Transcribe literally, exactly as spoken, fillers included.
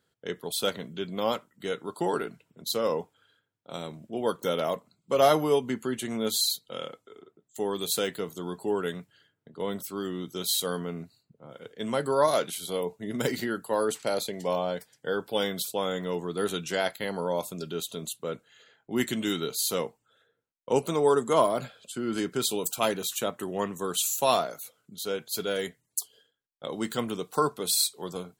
April second did not get recorded. And so um, we'll work that out. But I will be preaching this uh, for the sake of the recording, going through this sermon uh, in my garage. So you may hear cars passing by, airplanes flying over. There's a jackhammer off in the distance, but we can do this. So open the Word of God to the Epistle of Titus, chapter one, verse five. It said today, uh, we come to the purpose or the